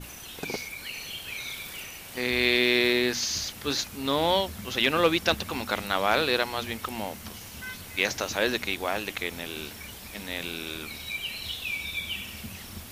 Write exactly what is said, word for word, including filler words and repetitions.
Eh, pues no, o sea, yo no lo vi tanto como carnaval, era más bien como pues, fiesta, ¿sabes? De que igual, de que en el, en el,